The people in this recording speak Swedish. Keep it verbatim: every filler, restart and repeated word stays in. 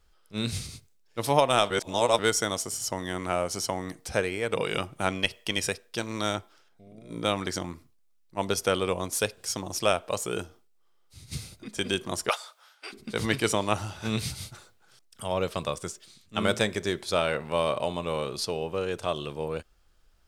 Mm. De får ha det här vid några vid senaste säsongen här, säsong tre då ju. Den här näcken i säcken där de liksom, man beställer då en säck som man släpas i till dit man ska. Det är mycket sådana. Mm. Ja, det är fantastiskt. Mm. Ja, men jag tänker typ så här, vad, om man då sover i ett halvår